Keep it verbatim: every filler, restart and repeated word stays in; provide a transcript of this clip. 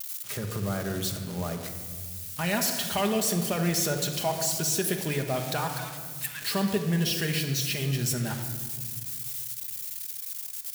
care providers and the like. I asked Carlos and Clarissa to talk specifically about DACA and the Trump administration's changes in that.